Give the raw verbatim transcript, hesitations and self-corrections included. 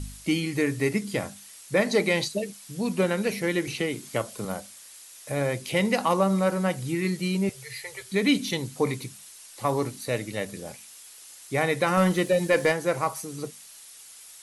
değildir dedik ya. Bence gençler bu dönemde şöyle bir şey yaptılar. Ee, kendi alanlarına girildiğini düşündükleri için politik tavır sergilediler. Yani daha önceden de benzer haksızlık